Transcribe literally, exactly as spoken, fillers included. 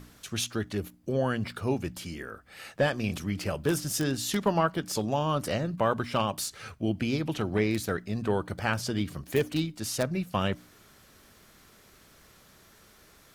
restrictive orange COVID tier. That means retail businesses, supermarkets, salons, and barbershops will be able to raise their indoor capacity from fifty to seventy-five